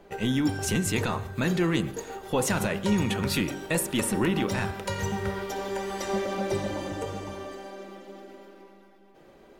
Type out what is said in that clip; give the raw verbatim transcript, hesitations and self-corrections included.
A U 闲斜杠 Mandarin 或下载应用程序 S B S Radio App。